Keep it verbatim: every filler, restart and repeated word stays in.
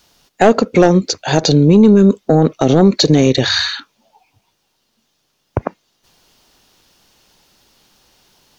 Elke plant hat in minimum oan romte nedich.